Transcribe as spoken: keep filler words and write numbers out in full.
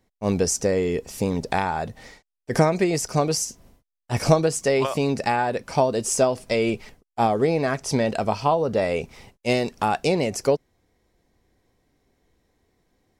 Columbus Day themed ad. The company's Columbus a Columbus Day well, themed ad called itself a uh, reenactment of a holiday, and uh, in its gold.